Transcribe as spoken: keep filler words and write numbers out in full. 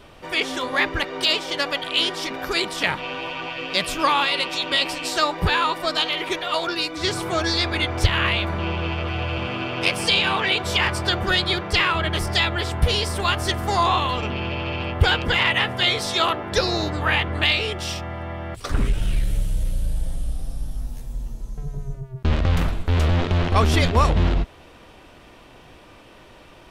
Official replication of an ancient creature. Its raw energy makes it so powerful that it can only exist for a limited time. It's the only chance to bring you down and establish peace once and for all. Prepare to face your doom, Red Mage! Oh shit, whoa!